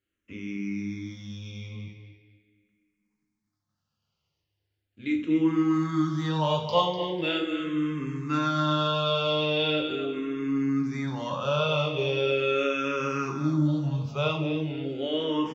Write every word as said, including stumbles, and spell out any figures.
لتنذر قوما ما أنذر آباؤهم فهم غافلون